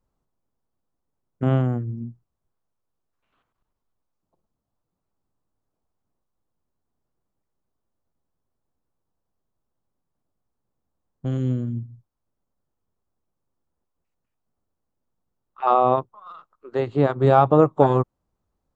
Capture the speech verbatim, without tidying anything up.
हम्म। हम्म। आप देखिए, अभी आप अगर